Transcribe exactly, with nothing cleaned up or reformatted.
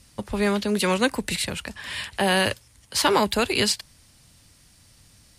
opowiem o tym, gdzie można kupić książkę. Sam autor jest